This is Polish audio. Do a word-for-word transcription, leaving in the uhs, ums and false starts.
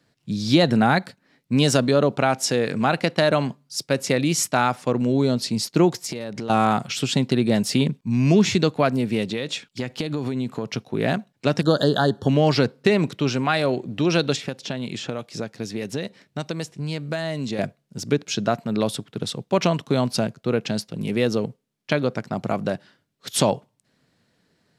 Jednak nie zabiorą pracy marketerom. Specjalista, formułując instrukcje dla sztucznej inteligencji, musi dokładnie wiedzieć, jakiego wyniku oczekuje. Dlatego A I pomoże tym, którzy mają duże doświadczenie i szeroki zakres wiedzy, natomiast nie będzie zbyt przydatne dla osób, które są początkujące, które często nie wiedzą, czego tak naprawdę chcą.